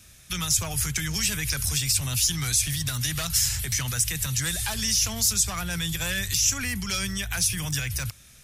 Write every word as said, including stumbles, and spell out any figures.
Demain soir au fauteuil rouge avec la projection d'un film suivi d'un débat. Et puis en basket, un duel alléchant ce soir à la Maigret. Cholet-Boulogne à suivre en direct à